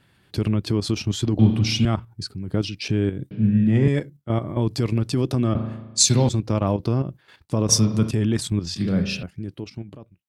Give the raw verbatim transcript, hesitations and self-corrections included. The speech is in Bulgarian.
алтернатива всъщност и да го уточня. Искам да кажа, че не е алтернативата на сериозната работа, това да, се, да ти е лесно да си играеш шах. Не е точно обратно.